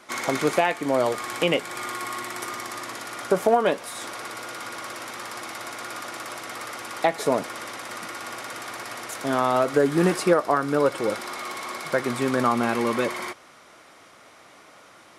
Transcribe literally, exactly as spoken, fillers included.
Comes with vacuum oil in it. Performance. Excellent. Uh, the units here are Militor. If I can zoom in on that a little bit.